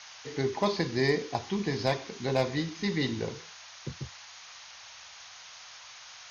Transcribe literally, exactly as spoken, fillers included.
peut procéder à tous les actes de la vie civile.